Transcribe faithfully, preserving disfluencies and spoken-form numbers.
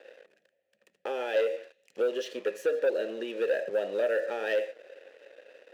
I. We'll just keep it simple and leave it at one letter I.